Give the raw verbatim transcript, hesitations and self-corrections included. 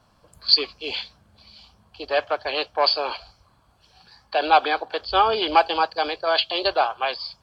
possível que, que der para que a gente possa terminar bem a competição, e matematicamente eu acho que ainda dá, mas